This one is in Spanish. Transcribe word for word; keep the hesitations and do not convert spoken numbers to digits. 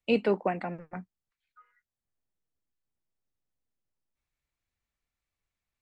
Y tú cuéntame.